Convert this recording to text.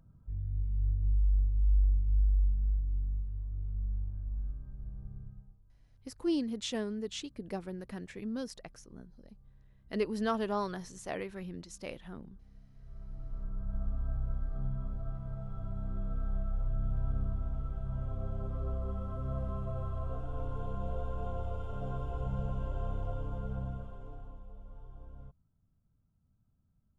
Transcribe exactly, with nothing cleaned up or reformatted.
His queen had shown that she could govern the country most excellently, and it was not at all necessary for him to stay at home.